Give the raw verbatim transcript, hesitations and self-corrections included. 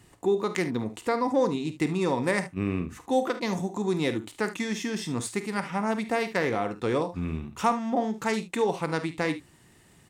福岡県でも北の方に行ってみようね、うん、福岡県北部にある北九州市の素敵な花火大会があるとよ、うん、関門海峡花火大